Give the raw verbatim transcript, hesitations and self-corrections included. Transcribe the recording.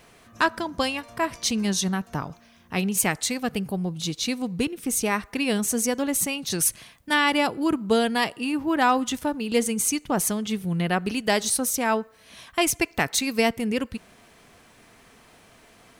A campanha Cartinhas de Natal. A iniciativa tem como objetivo beneficiar crianças e adolescentes na área urbana e rural de famílias em situação de vulnerabilidade social. A expectativa é atender o